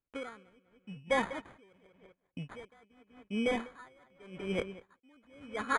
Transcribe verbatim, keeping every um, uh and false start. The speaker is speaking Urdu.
پرانا بہت شور ہے، جگہ بھی نہایت گندی ہے، مجھے یہاں